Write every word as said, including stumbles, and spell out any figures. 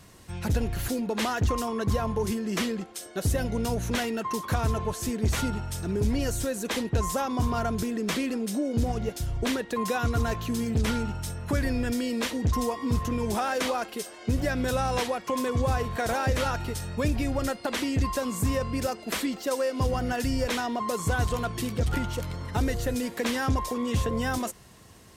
Hata nikifumba macho na una jambo hili hili, nafsi yangu na ufu na inatukana kwa siri siri. Ameumia siwezi kumtazama mara mbili mbili, mguu moja umetengana na kiwiliwili. Kweli nimeamini utu wa mtu ni uhai wake, nje amelala watu wamewai karai lake. Wengi wanatabiri tanzia bila kuficha, wema wanalia na mabazazo wanapiga picha. Amechanika nyama kuonyesha nyama